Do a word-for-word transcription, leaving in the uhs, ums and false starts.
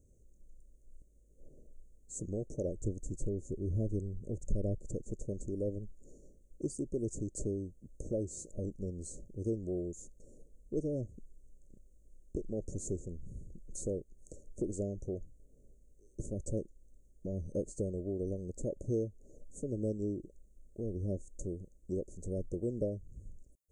Some more C A D activity tools that we have in AutoCAD Architecture twenty eleven is the ability to place openings within walls with a bit more precision. So, for example, if I take my external wall along the top here, from the menu where we have to the option to add the window,